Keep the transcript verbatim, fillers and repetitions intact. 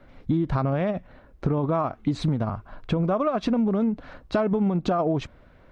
이 단어에 들어가 있습니다. 정답을 아시는 분은 짧은 문자 오십